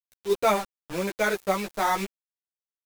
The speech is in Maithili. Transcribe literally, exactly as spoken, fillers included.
सुतः हुनकर समसाम